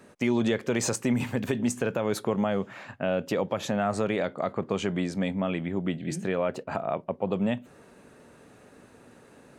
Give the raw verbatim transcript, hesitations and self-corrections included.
tí ľudia, ktorí sa s tými medveďmi stretávajú, skôr majú uh, tie opačné názory, ako, ako to, že by sme ich mali vyhubiť, vystrieľať a, a podobne.